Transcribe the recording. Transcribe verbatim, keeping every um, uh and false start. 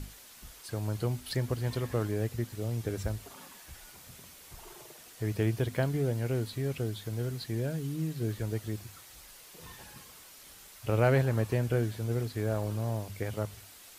Se aumenta un cien por ciento la probabilidad de crítico. Interesante. Evitar intercambio, daño reducido, reducción de velocidad y reducción de crítico. Rara vez le meten reducción de velocidad a uno que es rápido.